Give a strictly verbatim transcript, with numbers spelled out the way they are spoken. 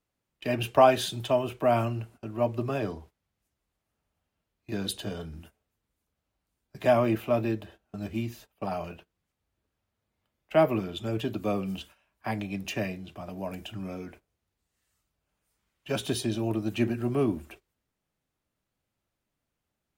James Price and Thomas Brown had robbed the mail. Years turned. The Cowie flooded and the heath flowered. Travellers noted the bones hanging in chains by the Warrington Road. Justices ordered the gibbet removed.